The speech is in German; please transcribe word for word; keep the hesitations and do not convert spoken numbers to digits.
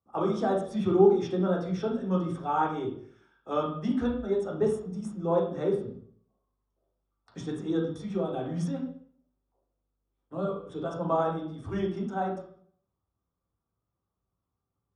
Aber ich als Psychologe, ich stelle mir natürlich schon immer die Frage, ähm, wie könnte man jetzt am besten diesen Leuten helfen? Ist jetzt eher die Psychoanalyse, ne, sodass man mal in die frühe Kindheit